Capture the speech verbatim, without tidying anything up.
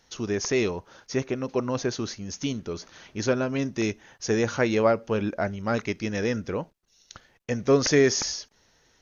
su deseo, si es que no conoce sus instintos y solamente se deja llevar por el animal que tiene dentro, entonces